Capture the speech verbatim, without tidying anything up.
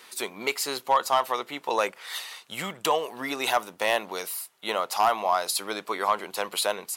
doing mixes part-time for other people. Like, you don't really have the bandwidth, you know, time-wise, to really put your one hundred ten percent into